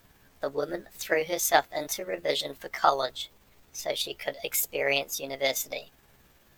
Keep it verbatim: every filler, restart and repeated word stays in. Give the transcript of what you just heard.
The woman threw herself into revision for college so she could experience university.